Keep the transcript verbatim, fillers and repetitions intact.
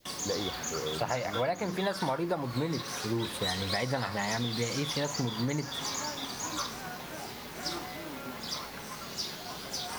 تلاقيه صحيح. ولكن في ناس مريضه مدمنه فلوس، يعني بعيدا عن هيعمل بيها ايه، في ناس مدمنه